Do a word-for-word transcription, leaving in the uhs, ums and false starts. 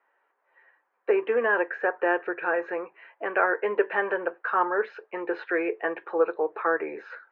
They do not accept advertising and are independent of commerce, industry, and political parties.